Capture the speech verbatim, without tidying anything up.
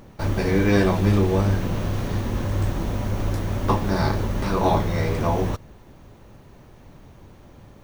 ไปเรื่อยๆเราไม่รู้ว่าต้องหาทางออกยังไงเรา